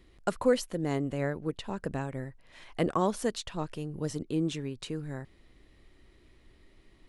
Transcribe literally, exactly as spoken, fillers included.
Of course the men there would talk about her, and all such talking was an injury to her.